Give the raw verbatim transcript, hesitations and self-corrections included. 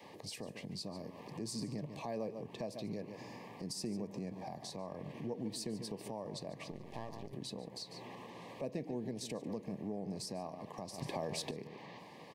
construction site. This is again a pilot. We're testing it and seeing what the impacts are. And what we've seen so far is actually positive results. But I think we're going to start looking at rolling this out across the entire state.